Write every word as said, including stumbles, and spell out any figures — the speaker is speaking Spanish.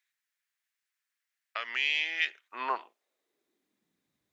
A mí no,